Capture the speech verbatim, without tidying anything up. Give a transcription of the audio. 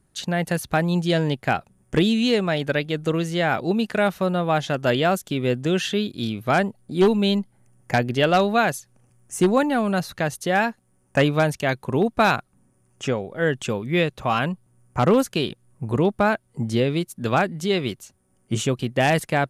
Начинается с понедельника. Привет, мои дорогие друзья! У микрофона ваш адаялский ведущий Иван Юмин. Как дела у вас? Сегодня у нас в гостях тайванская группа девять二九乐团, по-русски группа девять два девять. Еще китайская